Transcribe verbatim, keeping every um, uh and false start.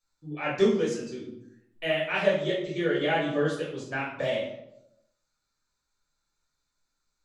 who I do listen to, and I have yet to hear a Yachty verse that was not bad.